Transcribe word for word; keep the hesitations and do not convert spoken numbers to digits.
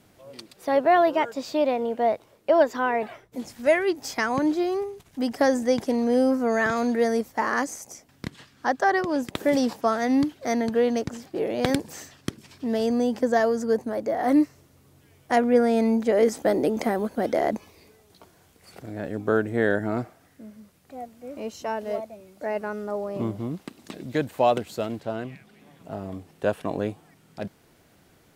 So I barely got to shoot any, but it was hard. It's very challenging because they can move around really fast. I thought it was pretty fun and a great experience, mainly because I was with my dad. I really enjoy spending time with my dad. I got your bird here, huh? Mm-hmm. He shot it right on the wing. Mm-hmm. Good father-son time, um, definitely.